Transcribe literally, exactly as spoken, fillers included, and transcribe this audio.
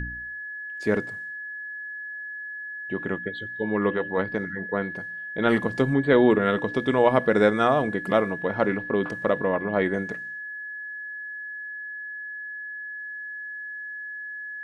¿cierto? Yo creo que eso es como lo que puedes tener en cuenta. En el costo es muy seguro, en el costo tú no vas a perder nada, aunque claro, no puedes abrir los productos para probarlos ahí dentro.